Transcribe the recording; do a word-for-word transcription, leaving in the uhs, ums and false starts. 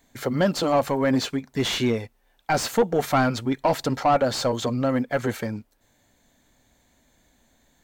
for Mental Health Awareness Week this year. As football fans, we often pride ourselves on knowing everything.